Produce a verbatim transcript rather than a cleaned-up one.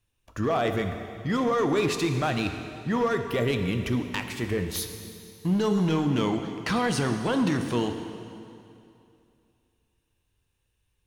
Driving. You are wasting money. You are getting into accidents. No, no, no. Cars are wonderful.